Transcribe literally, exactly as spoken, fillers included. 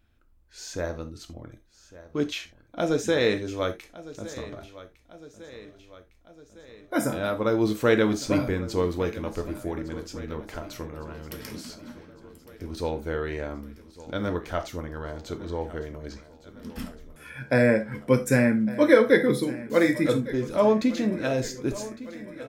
seven this morning. Seven Which, as I say, is like, as I that's say, not bad. Like, as I say, like, as I say, that's not yeah, but I was afraid I would sleep in, so I was waking up every forty minutes, and there were cats running around. It was, it was all very, um, and there were cats running around, so it was all very noisy. Uh, but um, okay, okay, cool. So, what are you teaching? Oh, I'm teaching. Uh, it's